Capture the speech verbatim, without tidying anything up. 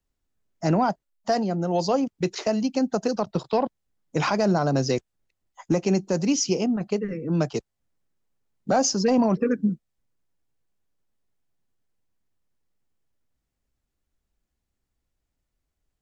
انواع تانية من الوظائف بتخليك انت تقدر تختار الحاجه اللي على مزاجك. لكن التدريس يا اما كده يا اما كده. بس زي ما قلت لك.